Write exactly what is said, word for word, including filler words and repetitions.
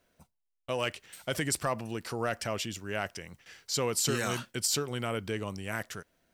Like, I think it's probably correct how she's reacting. So it's certainly yeah. it's certainly not a dig on the actress.